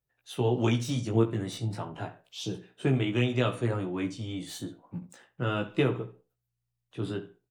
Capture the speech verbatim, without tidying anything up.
说危机已经会变成新常态，是，所以每个人一定要非常有危机意识。嗯，那第二个就是